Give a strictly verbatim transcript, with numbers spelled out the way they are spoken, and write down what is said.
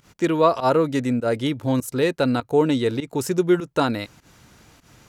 ಆರೋಗ್ಯದಿಂದಾಗಿ ಭೋಂಸ್ಲೆ ತನ್ನ ಕೋಣೆಯಲ್ಲಿ ಕುಸಿದು ಬೀಳುತ್ತಾನೆ.